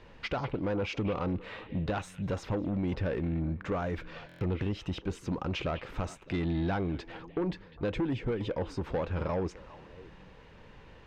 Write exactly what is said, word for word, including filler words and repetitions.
stark mit meiner Stimme an, dass das V U-Meter im Drive schon richtig bis zum Anschlag fast gelangt. Und natürlich höre ich auch sofort heraus,